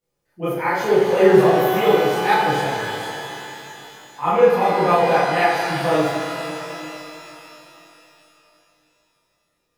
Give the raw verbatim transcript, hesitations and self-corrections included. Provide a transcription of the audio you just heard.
with actual players on the field and snap percentages. I'm going to talk about that next because